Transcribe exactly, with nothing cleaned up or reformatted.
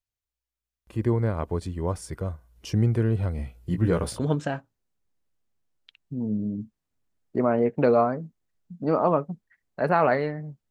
기드온의 아버지 요아스가 주민들을 향해 입을 열었습니다. Cũng không sao. Ừ. Vậy mà vậy cũng được rồi. Nhưng mà ở mà tại sao lại